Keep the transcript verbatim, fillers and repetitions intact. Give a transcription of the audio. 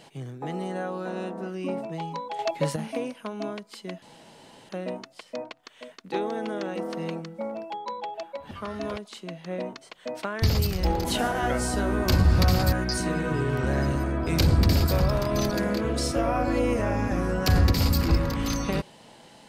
In a minute I would believe me, cause I hate how much it hurts doing the right thing, how much it hurts finally. And tried so hard to let you go, and I'm sorry I